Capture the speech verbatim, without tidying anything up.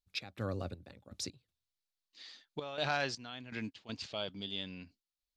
Chapter eleven bankruptcy? Well, it has nine hundred twenty-five million